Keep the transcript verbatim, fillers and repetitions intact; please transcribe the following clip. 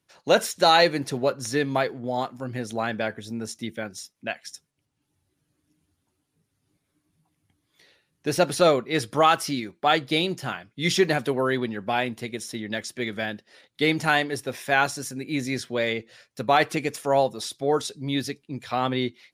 Let's dive into what Zim might want from his linebackers in this defense next. This episode is brought to you by Game Time. You shouldn't have to worry when you're buying tickets to your next big event. Game Time is the fastest and the easiest way to buy tickets for all the sports, music, and comedy